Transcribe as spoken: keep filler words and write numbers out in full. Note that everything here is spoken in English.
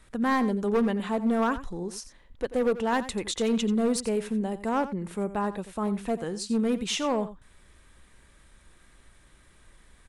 The man and the woman had no apples, but they were glad to exchange a nosegay from their garden for a bag of fine feathers, you may be sure.